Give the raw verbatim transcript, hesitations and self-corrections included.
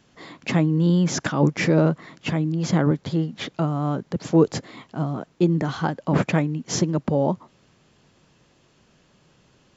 Chinese culture, Chinese heritage, uh, the food uh, in the heart of Chinese Singapore.